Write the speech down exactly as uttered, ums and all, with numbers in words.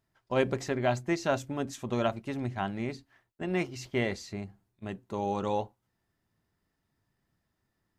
Ο επεξεργαστής, ας πούμε, της φωτογραφικής μηχανής δεν έχει σχέση με το ρο.